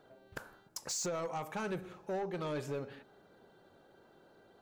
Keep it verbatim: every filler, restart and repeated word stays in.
So I've kind of organised them